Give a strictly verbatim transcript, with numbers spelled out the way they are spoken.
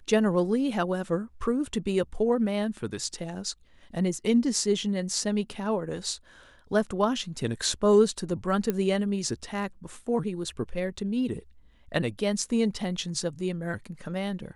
General Lee, however, proved to be a poor man for this task, and his indecision and semi-cowardice left Washington exposed to the brunt of the enemy's attack before he was prepared to meet it, and against the intentions of the American commander.